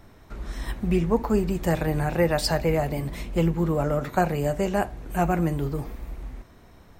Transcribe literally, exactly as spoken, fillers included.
Bilboko hiritarren harrera sarearen helburua lorgarria dela nabarmendu du.